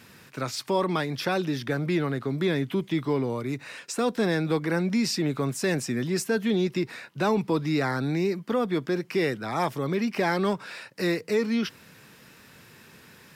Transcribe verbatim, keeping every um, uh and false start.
trasforma in Childish Gambino, ne combina di tutti i colori, sta ottenendo grandissimi consensi negli Stati Uniti da un po' di anni, proprio perché da afroamericano eh, è riuscito